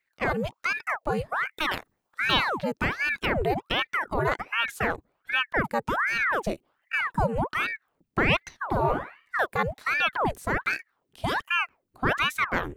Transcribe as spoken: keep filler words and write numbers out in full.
ᱯᱟᱹᱭ ᱨᱮᱛᱟ ᱟᱢᱨᱮᱱ ᱚᱲᱟᱜ ᱥᱟᱶ ᱠᱟᱛᱮ ᱡᱮ ᱠᱩᱢᱩ ᱯᱟᱴ ᱫᱚ ᱠᱟᱱ ᱢᱮᱥᱟ ᱠᱷᱮᱞ ᱠᱷᱚᱡ ᱥᱟᱵᱟᱱ